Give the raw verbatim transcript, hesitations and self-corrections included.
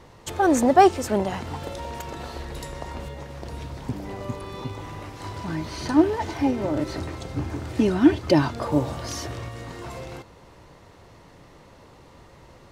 Buns in the baker's window. My Charlotte Haywood, you are a dark horse.